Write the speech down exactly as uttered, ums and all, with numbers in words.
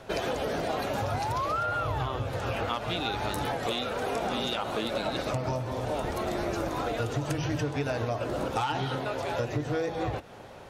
आप ही嚟緊，佢佢入去定啲。大哥，的出吹需求给来了，来，的出吹。